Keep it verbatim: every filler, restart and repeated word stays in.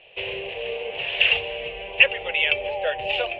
Everybody has to start somewhere.